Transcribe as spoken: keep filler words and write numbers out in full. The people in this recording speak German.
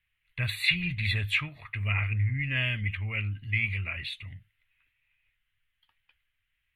Das Ziel dieser Zucht waren Hühner mit hoher Legeleistung.